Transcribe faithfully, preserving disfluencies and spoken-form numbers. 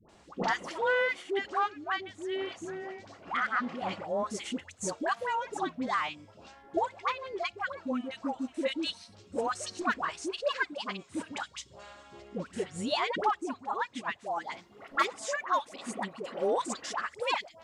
Das Frühstück kommt, meine Süßen. Da haben wir ein großes Stück Zucker für unsere Kleinen. Und einen leckeren Hundekuchen für dich. Vorsicht, man weiß nicht, die Hand, die einen füttert. Und für Sie eine Portion Porridge, mein Fräulein. Alles schön aufessen, damit ihr groß und stark werdet.